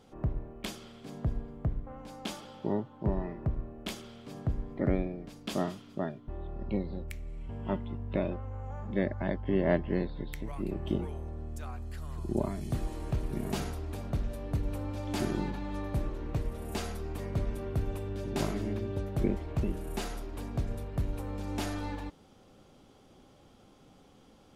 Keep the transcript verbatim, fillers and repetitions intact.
four, four, three, five, five. So this is have to type the I P address of C V again. One, two, one fifty.